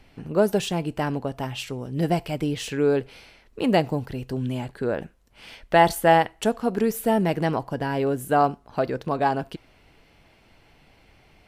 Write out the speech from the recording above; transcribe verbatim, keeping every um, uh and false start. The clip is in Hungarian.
Gazdasági támogatásról, növekedésről, minden konkrétum nélkül. Persze, csak ha Brüsszel meg nem akadályozza, hagyott magának ki.